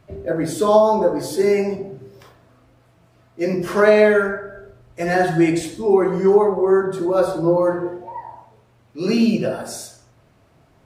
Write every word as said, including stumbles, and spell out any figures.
every song that we sing, in prayer, and as we explore your word to us, Lord, lead us.